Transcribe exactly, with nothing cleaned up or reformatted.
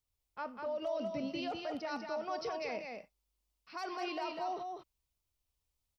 अब दोनों दिल्ली और पंजाब दोनों जगह हर महिला को